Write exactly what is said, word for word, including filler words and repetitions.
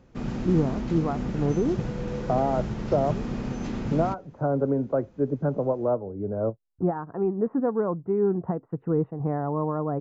Yeah. Do you watch the movies? Uh, some. Not tons. I mean, like, it depends on what level, you know? Yeah. I mean, this is a real Dune type situation here where we're like,